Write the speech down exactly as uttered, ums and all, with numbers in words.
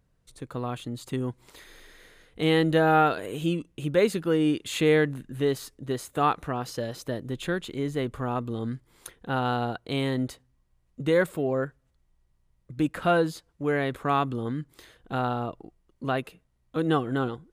to Colossians two. And uh, he he basically shared this this thought process that the church is a problem, uh, and therefore, because we're a problem, uh, like oh, no no no